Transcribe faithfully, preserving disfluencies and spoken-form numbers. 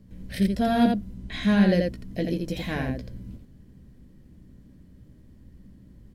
خطاب حالة الاتحاد.